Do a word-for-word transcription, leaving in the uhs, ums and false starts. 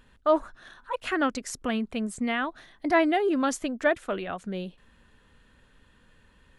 Oh, I cannot explain things now, and I know you must think dreadfully of me.